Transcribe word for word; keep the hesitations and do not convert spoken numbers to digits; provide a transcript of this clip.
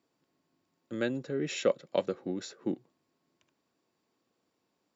A mandatory shot of the Who's Who.